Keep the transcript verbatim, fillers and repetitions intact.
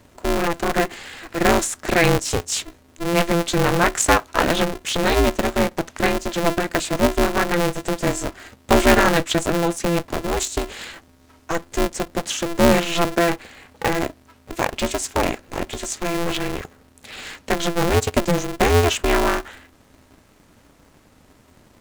kumulatory rozkręcić. Nie wiem, czy na maksa, ale żeby przynajmniej trochę je podkręcić, żeby była jakaś równowaga między tym, co jest pożerane przez emocje niepłodności, a tym, co potrzebujesz, żeby e, walczyć o swoje, walczyć o swoje marzenia. Także w momencie, kiedy już będziesz miała